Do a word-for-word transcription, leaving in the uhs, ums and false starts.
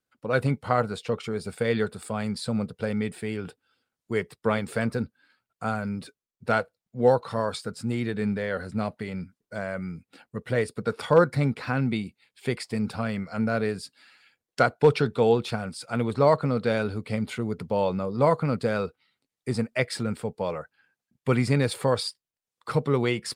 But I think part of the structure is a failure to find someone to play midfield with Brian Fenton, and that workhorse that's needed in there has not been um, replaced. But the third thing can be fixed in time, and that is that butchered goal chance. And it was Lorcan O'Dell who came through with the ball. Now, Lorcan O'Dell is an excellent footballer, but he's in his first couple of weeks